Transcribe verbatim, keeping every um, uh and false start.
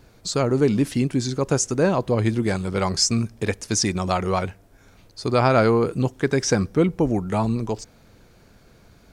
så er det veldig fint hvis du skal teste det, at du har hydrogenleveransen rett ved siden av der du er. Så det her er jo nok et eksempel på hvordan godt